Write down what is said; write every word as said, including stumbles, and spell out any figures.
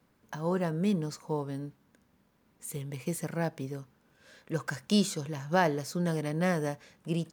ahora menos joven. Se envejece rápido. Los casquillos, las balas, una granada, gritos.